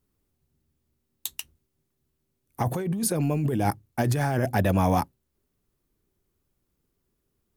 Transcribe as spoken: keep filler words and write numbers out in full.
Akwai Dutsen Mambila a Jihar Adamawa.